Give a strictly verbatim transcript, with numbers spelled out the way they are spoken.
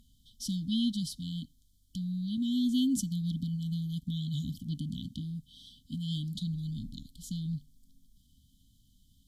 So we just went three miles in, so there would have been another like mile and a half that we did not do, and then turned around and went back. So